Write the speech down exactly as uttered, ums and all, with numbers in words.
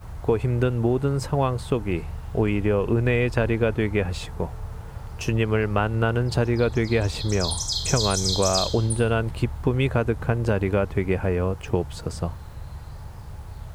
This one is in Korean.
어렵고 힘든 모든 상황 속이 오히려 은혜의 자리가 되게 하시고 주님을 만나는 자리가 되게 하시며 평안과 온전한 기쁨이 가득한 자리가 되게 하여 주옵소서.